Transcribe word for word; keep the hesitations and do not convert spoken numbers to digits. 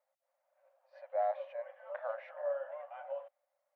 Sebastian Kirschner.